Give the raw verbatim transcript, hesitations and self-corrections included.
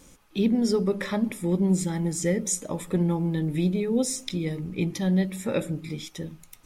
Ebenso bekannt wurden seine selbst aufgenommenen Videos, die er im Internet veröffentlichte.